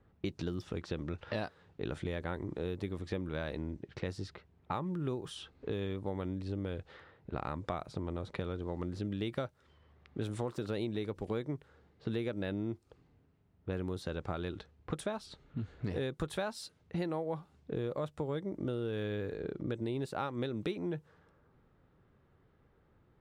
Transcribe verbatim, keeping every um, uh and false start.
et led for eksempel, ja. eller flere gange. Øh, det kan for eksempel være en et klassisk armlås, øh, hvor man ligesom, øh, eller armbar, som man også kalder det, hvor man ligesom ligger, hvis man forestiller sig, at en ligger på ryggen, så ligger den anden, hvad er det modsatte, parallelt, på tværs. Mm, ja. øh, på tværs henover, øh, også på ryggen, med, øh, med den enes arm mellem benene.